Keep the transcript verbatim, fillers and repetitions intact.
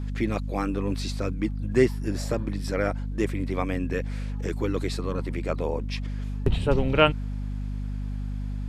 fino a quando non si stabilizzerà definitivamente quello che è stato ratificato oggi. C'è stato un grande